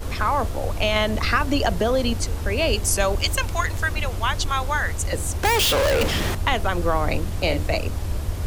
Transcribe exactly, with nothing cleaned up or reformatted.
powerful and have the ability to create. So it's important for me to watch my words, especially as I'm growing in faith.